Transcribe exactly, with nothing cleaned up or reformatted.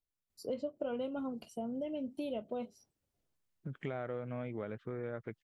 esos problemas, aunque sean de mentira, pues. Claro, no, igual eso afecta